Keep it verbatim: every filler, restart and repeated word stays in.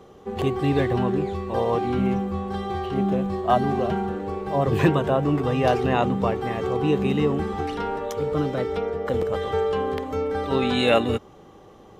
खेत में ही बैठा हूँ अभी और ये खेत है आलू का। और मैं बता दूं कि भाई आज मैं आलू पाटने आया था, अभी अकेले हूँ, एक बार मैं बैठ कर दिखाता हूँ। तो ये आलू